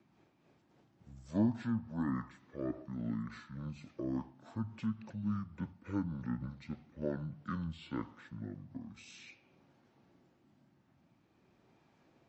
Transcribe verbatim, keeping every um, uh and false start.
Vertebrate populations are critically dependent upon insect numbers.